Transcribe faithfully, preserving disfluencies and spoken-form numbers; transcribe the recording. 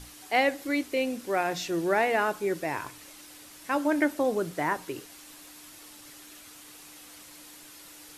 everything brush right off your back. How wonderful would that be?